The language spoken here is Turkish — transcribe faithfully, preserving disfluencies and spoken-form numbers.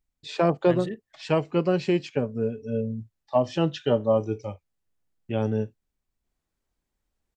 Şapkadan Bence şapkadan şey çıkardı. E, tavşan çıkardı adeta. Yani